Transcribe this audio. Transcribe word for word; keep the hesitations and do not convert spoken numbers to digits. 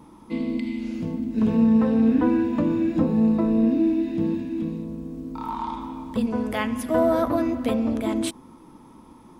Bin ganz Ohr und bin ganz